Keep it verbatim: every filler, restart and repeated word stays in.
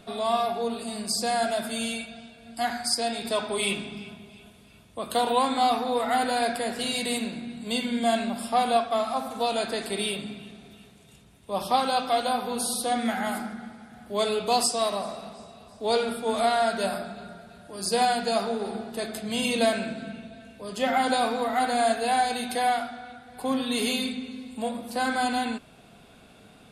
الله الإنسان في أحسن تقويم، وكرمه على كثير ممن خلق أفضل تكريم، وخلق له السمع والبصر والفؤاد، وزاده تكميلا، وجعله على ذلك كله مؤتمنا